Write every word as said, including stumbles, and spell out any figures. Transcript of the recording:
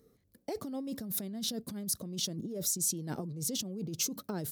Economic and Financial Crimes Commission (E F C C) na organisation wey dey chook eye